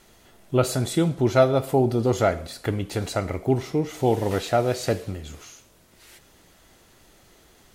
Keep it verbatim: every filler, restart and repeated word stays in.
La sanció imposada fou de dos anys, que mitjançant recursos fou rebaixada a set mesos.